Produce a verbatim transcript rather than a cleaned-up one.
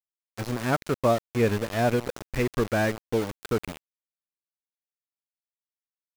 As an afterthought, he had added a paper bag full of cookies.